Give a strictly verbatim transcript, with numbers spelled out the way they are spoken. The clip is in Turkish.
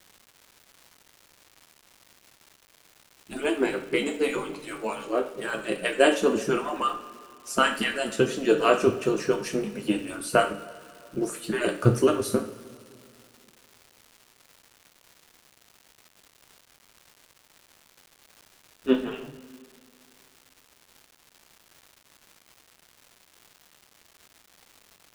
Güven Bey, benim de yoğun gidiyor bu aralar. Yani evden çalışıyorum ama sanki evden çalışınca daha çok çalışıyormuşum gibi geliyor. Sen bu fikre katılır mısın? Hı hı.